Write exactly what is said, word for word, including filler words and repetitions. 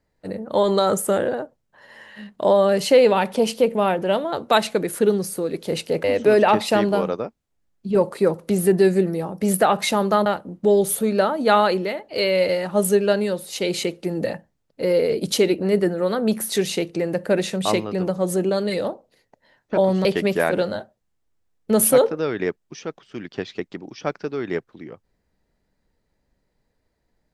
Yani ondan sonra o şey var, keşkek vardır ama başka bir fırın usulü keşkek. Ee, Musunuz Böyle keşkeği bu akşamdan. arada? Yok yok, bizde dövülmüyor. Bizde akşamdan da bol suyla yağ ile e, hazırlanıyor şey şeklinde. E, içerik ne denir ona? Mixture şeklinde, karışım şeklinde Anladım. hazırlanıyor. Onun Çakısı kek ekmek yani. fırını. Nasıl? Uşak'ta da öyle yap. Uşak usulü keşkek gibi. Uşak'ta da öyle yapılıyor.